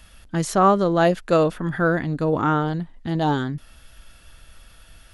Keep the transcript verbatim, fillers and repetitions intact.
I saw the life go from her and go on and on.